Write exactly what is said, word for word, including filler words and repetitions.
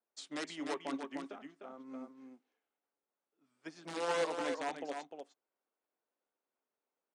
maybe you would want to do that. Um, this is more of an example of